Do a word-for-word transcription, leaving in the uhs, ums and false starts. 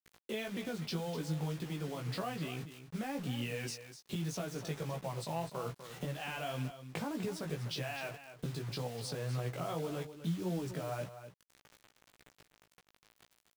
And because Joel isn't going to be the one driving, Maggie is, he decides to take him up on his offer, and Adam kind of gets like a jab into Joel, saying like, oh, well, like, you always got